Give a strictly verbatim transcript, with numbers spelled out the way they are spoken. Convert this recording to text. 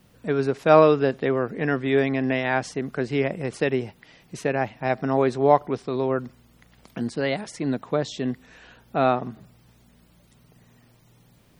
it was a fellow that they were interviewing, and they asked him, because he, he said, he, he said, I haven't always walked with the Lord. And so they asked him the question, um,